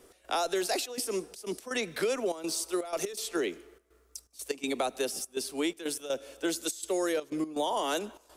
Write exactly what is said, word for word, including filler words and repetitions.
Uh, there's actually some, some pretty good ones throughout history. I was thinking about this this week. There's the, there's the story of Mulan,